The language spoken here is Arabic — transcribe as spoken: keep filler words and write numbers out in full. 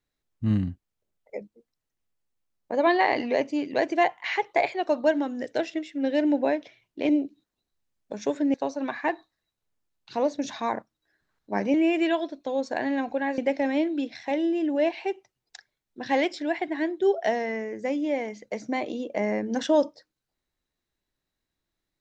إمم. فطبعًا لأ، دلوقتي دلوقتي بقى حتى إحنا ككبار ما بنقدرش نمشي من غير موبايل، لإن باشوف إني أتواصل مع حد خلاص مش هاعرف، وبعدين هي دي لغة التواصل، أنا لمّا أكون عايزة ده كمان بيخلّي الواحد ما خلّتش الواحد عنده آآ زي اس اسمها إيه، آآ نشاط.